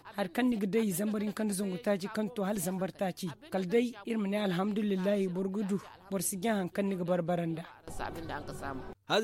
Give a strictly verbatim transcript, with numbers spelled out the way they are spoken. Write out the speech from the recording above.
har kan ni gidai zambarin kan zungu taji kan to hal zambar taci kal dai irmani alhamdulillah burgudu borsigan kan ni barbaranda sabin da an ka samu